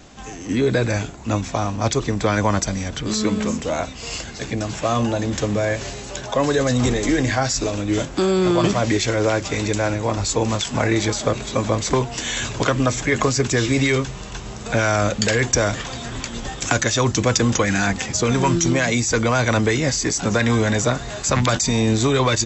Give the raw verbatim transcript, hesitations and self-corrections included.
Yule dada namfahamu, hatoki mtu alikuwa anatania tu, sio mtu mtu, lakini namfahamu na ni mtu ambaye kwa moja ama nyingine yule ni hustler, unajua. Alikuwa anafanya biashara zake nje ndani, alikuwa anasoma Malaysia, so so so wakati tunafikiria concept ya video, uh, director akashauri tupate mtu aina yake. So nilipomtumia Instagram yake akaniambia yes yes, nadhani huyu anaweza, sababu bahati nzuri au bahati